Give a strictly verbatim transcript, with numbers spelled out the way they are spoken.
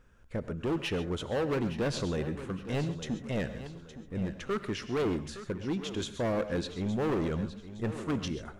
Cappadocia was already desolated from end to end, and the Turkish raids had reached as far as Amorium in Phrygia.